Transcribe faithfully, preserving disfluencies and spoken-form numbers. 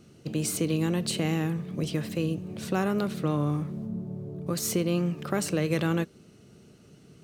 Maybe sitting on a chair with your feet flat on the floor, or sitting cross-legged on a